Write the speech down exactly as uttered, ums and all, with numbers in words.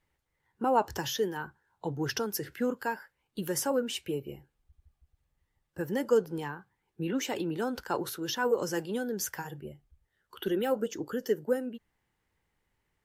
Mała ptaszyna o błyszczących piórkach i wesołym śpiewie. Pewnego dnia Milusia i Milątka usłyszały o zaginionym skarbie, który miał być ukryty w głębi